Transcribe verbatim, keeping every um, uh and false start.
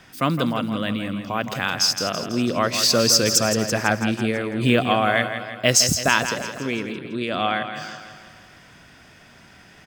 From the Modern Millennium podcast, uh, we are so, so excited to have you here. We are ecstatic, really. We are